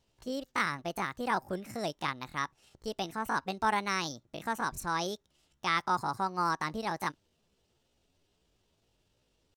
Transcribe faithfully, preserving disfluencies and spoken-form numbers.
ที่ต่างไปจากที่เราคุ้นเคยกันนะครับที่เป็นข้อสอบเป็นปรนัยเป็นข้อสอบช้อยกากขอคงตามที่เราจำ